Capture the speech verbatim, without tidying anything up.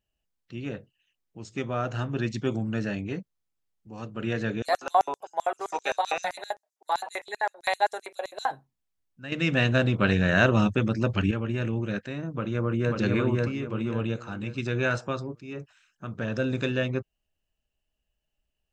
ठीक है। उसके बाद हम रिज पे घूमने जाएंगे, बहुत बढ़िया जगह है, यार मतलब वो मॉल मॉल रोड उसको के कहते वहाँ हैं। महंगा, वहाँ देख लेना महंगा तो नहीं पड़ेगा। नहीं नहीं, महंगा नहीं पड़ेगा यार, वहाँ पे मतलब बढ़िया बढ़िया लोग रहते हैं, बढ़िया बढ़िया बढ़िया जगह बढ़िया होती है, बढ़िया बढ़िया बढ़िया जगह खाने बढ़िया। की जगह आसपास होती है। हम पैदल निकल जाएंगे।